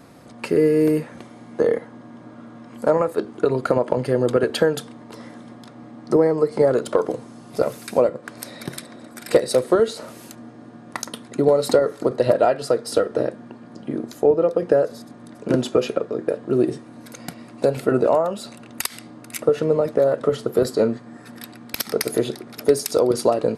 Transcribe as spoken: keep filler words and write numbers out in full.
Okay, there. I don't know if it, it'll come up on camera, but it turns, the way I'm looking at it, it's purple. So, whatever. Okay, so first, you want to start with the head. I just like to start with the head. You fold it up like that, and then just push it up like that. Really easy. Then for the arms, push them in like that, push the fist in, but the fish, fists always slide in